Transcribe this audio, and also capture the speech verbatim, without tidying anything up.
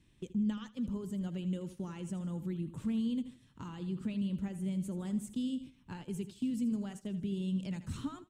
not imposing of a no-fly zone over Ukraine. Uh, Ukrainian President Zelensky uh, is accusing the West of being an accomplice